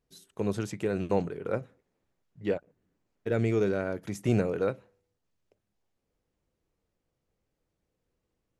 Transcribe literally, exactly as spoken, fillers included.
conocer siquiera el nombre, ¿verdad? Ya. Era amigo de la Cristina, ¿verdad?